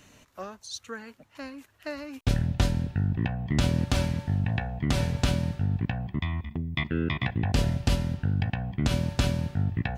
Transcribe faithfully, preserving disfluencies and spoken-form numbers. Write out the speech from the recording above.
astray. Hey, hey.